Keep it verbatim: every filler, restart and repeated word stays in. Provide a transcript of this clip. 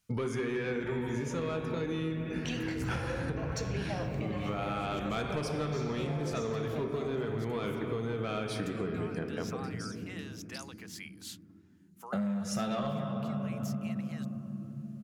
بازی‌های رومیزی صحبت کنیم و من پاس میدم به معین سلام علیکم کنه، بهمون معرفی کنه و شروع کنیم یکم کم پادکست. سلام،